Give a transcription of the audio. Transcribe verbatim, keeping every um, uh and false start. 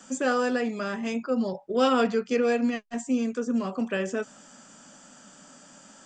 usado la imagen como, wow, yo quiero verme así, entonces me voy a comprar esas